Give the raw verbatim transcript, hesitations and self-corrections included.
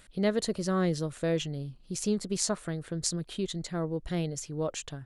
He never took his eyes off Virginie. He seemed to be suffering from some acute and terrible pain as he watched her.